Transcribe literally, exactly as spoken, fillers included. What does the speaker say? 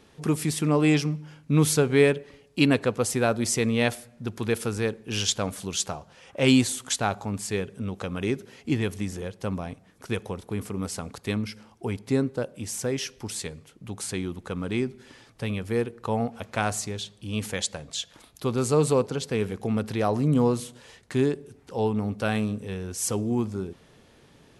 profissionalismo, no saber e na capacidade do I C N F de poder fazer gestão florestal. É isso que está a acontecer no Camarido e devo dizer também que, de acordo com a informação que temos, oitenta e seis por cento do que saiu do Camarido tem a ver com acácias e infestantes. Todas as outras têm a ver com material linhoso que ou não tem eh, saúde